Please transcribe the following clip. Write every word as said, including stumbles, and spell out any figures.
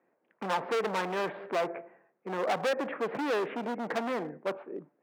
And I'll say to my nurse, like, you know, Abebich was here, she didn't come in. What's